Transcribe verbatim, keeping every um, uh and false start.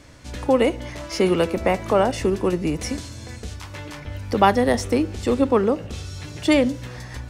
করে সেগুলোকে প্যাক করা শুরু করে দিয়েছি। তো বাজারে আসতেই চোখে পড়লো ট্রেন।